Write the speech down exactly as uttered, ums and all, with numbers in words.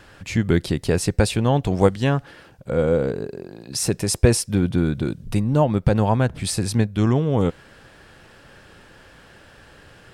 YouTube qui est, qui est assez passionnante. On voit bien euh, cette espèce de, de, de, d'énorme panorama de plus de seize mètres de long. Euh,